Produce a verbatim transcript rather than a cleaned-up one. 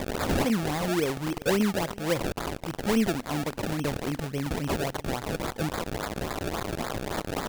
scenario we end up with, depending on the kind of interventions that we are